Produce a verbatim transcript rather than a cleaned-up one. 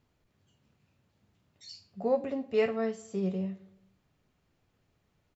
гоблин первая серия